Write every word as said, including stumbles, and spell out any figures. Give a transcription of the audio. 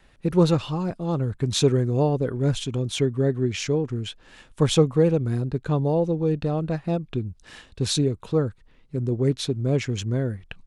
It was a high honour, considering all that rested on Sir Gregory's shoulders, for so great a man to come all the way down to Hampton to see a clerk in the Weights and Measures married.